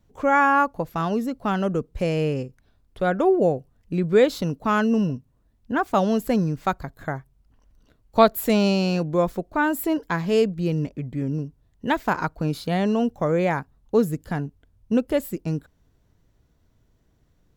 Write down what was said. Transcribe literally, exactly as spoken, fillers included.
kura kofa wuzi kwan no do pe to ado wo liberation kwan no mu na fa wonsa nyimfa kakra kotin brofo kwansin ahabie na aduonu na fa akwanhyian no nkore a ozikan no kesi enk